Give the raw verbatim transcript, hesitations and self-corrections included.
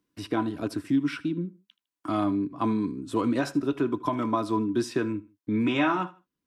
ich gar nicht allzu viel beschrieben. Ähm, am, so im ersten Drittel bekommen wir mal so ein bisschen mehr